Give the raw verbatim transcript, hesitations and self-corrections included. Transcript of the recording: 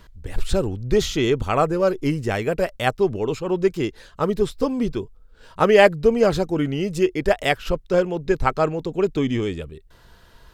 ব্যবসার উদ্দেশ্যে ভাড়া দেওয়ার এই জায়গাটা এত বড়সড় দেখে আমি তো স্তম্ভিত! আমি একদমই আশা করিনি যে এটা এক সপ্তাহের মধ্যে থাকার মতো করে তৈরি হয়ে যাবে।